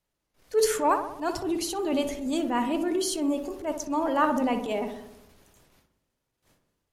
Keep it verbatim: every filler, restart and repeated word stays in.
Toutefois, l'introduction de l'étrier va révolutionner complètement l'art de la guerre.